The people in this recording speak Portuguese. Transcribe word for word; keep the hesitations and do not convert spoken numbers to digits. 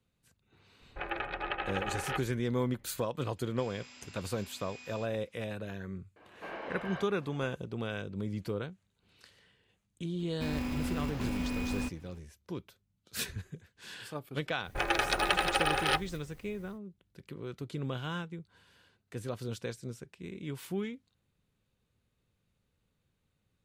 Uh, já sei que hoje em dia é meu amigo pessoal, mas na altura não é. Eu estava só a entrevistá-lo. Ela é, era, era promotora de uma, de, uma, de uma editora. E uh, no final da entrevista, o José Cid, ela disse: Puto, vem cá, gostei da tua entrevista, não sei o quê. Não, estou aqui numa rádio, queres ir lá fazer uns testes, não sei o quê. E eu fui.